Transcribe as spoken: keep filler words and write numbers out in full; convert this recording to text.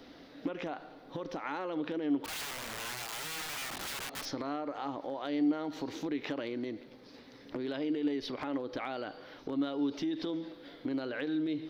marka horta caalamkan aynu asraar ah oo aynaan furfuri karaynin oo ilaahayna leeyahay subhanahu wa ta'ala wama utiitum min al-ilmi